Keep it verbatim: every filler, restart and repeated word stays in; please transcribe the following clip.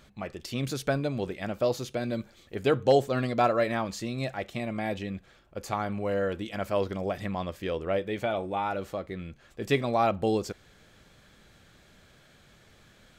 Might the team suspend him? Will the N F L suspend him? If they're both learning about it right now and seeing it, I can't imagine a time where the N F L is going to let him on the field, right? They've had a lot of fucking... They've taken a lot of bullets...